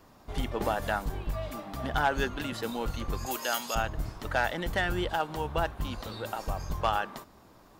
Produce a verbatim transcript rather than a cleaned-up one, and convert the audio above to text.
people bad than good. Me always believe say more people good than bad. Because anytime we have more bad people, we have a bad